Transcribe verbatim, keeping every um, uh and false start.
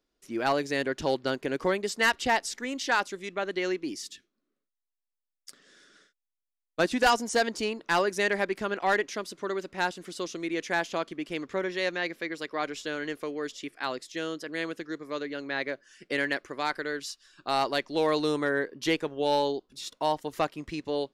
You, Alexander told Duncan, according to Snapchat screenshots reviewed by the Daily Beast. By two thousand seventeen, Alexander had become an ardent Trump supporter with a passion for social media trash talk. He became a protege of MAGA figures like Roger Stone and InfoWars chief Alex Jones, and ran with a group of other young MAGA internet provocateurs uh, like Laura Loomer, Jacob Wohl, just awful fucking people.